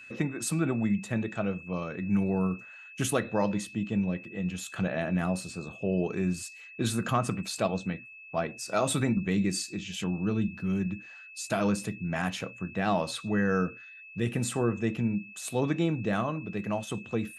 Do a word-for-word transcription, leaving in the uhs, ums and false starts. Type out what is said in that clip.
I think that's something that we tend to kind of uh, ignore, just like broadly speaking, like in just kind of analysis as a whole, is is the concept of styles make fights. I also think Vegas is just a really good stylistic matchup for Dallas, where they can sort of they can slow the game down, but they can also play